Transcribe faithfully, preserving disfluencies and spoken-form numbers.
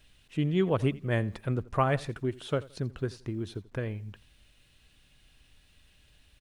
She knew what it meant and the price at which such simplicity was obtained.